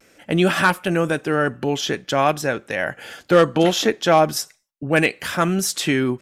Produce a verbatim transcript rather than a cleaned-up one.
And you have to know that there are bullshit jobs out there. There are bullshit jobs when it comes to